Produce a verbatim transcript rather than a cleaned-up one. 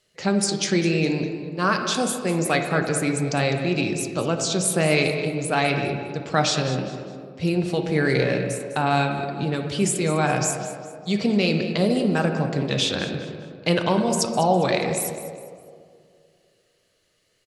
comes to treating not just things like heart disease and diabetes, but let's just say anxiety, depression, painful periods, um, you know, P C O S, you can name any medical condition, and almost always